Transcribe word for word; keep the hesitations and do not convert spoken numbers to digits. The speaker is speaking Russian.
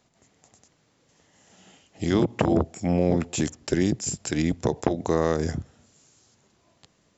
ютуб мультик тридцать три попугая